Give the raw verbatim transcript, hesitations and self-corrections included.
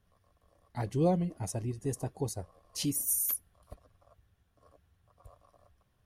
ayúdame a salir de esta cosa. ¡ chis!